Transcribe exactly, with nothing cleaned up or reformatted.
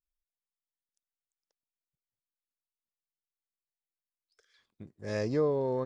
Eh, io